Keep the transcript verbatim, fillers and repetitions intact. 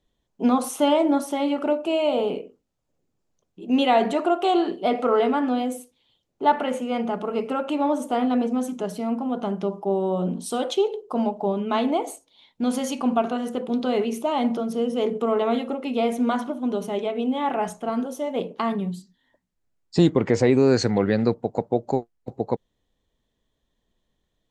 No sé, no sé, yo creo que, mira, yo creo que el, el problema no es la presidenta, porque creo que íbamos a estar en la misma situación como tanto con Xochitl como con Maines. No sé si compartas este punto de vista, entonces el problema yo creo que ya es más profundo, o sea, ya viene arrastrándose de años. Sí, porque se ha ido desenvolviendo poco a poco, poco